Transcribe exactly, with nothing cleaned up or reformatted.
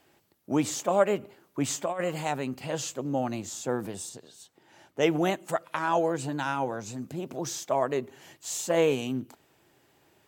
We started, we started having testimony services. They went for hours and hours, and people started saying,